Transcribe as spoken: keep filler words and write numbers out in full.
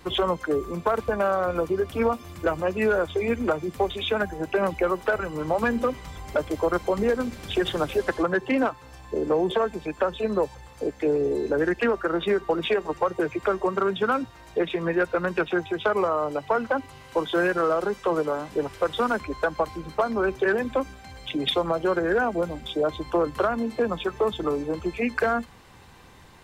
son los que imparten a las directivas las medidas a seguir, las disposiciones que se tengan que adoptar en el momento, las que correspondieron. Si es una fiesta clandestina, eh, lo usual que se está haciendo, eh, que la directiva que recibe policía por parte del fiscal contravencional es inmediatamente hacer cesar la, la falta, proceder al arresto de, la, de las personas que están participando de este evento. Si son mayores de edad, bueno, se hace todo el trámite, ¿no es cierto?, se lo identifica,